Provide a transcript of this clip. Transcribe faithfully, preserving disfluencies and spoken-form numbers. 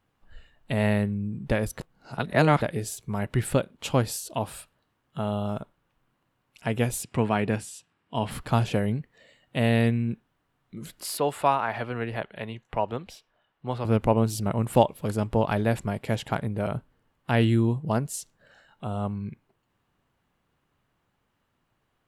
and that is that is my preferred choice of uh I guess providers of car sharing. And so far I haven't really had any problems. Most of the problems is my own fault. For example, I left my cash card in the I U once. Um